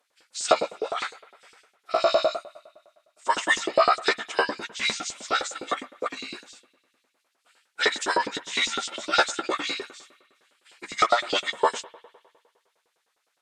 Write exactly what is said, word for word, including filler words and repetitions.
somewhat why. Uh, first reason why is they determined that Jesus was less than what he, what he is. They determined that Jesus was less than what he is. If you go back and look at verse